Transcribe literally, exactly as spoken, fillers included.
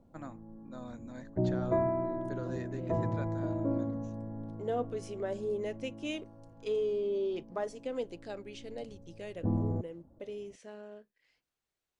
No, no, no he escuchado. Pero ¿de, de qué se trata, Melos? No, pues imagínate que eh, básicamente Cambridge Analytica era como una empresa